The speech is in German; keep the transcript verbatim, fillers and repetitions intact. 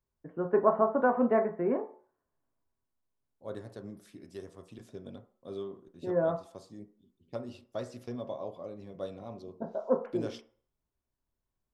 Ist lustig. Was hast du da von der gesehen? Oh, der hat ja viel, die hat ja voll viele Filme, ne? Also ich habe eigentlich Ja. fast die, ich kann, ich weiß die Filme aber auch alle nicht mehr bei Namen so. Ich bin da, Okay. sch-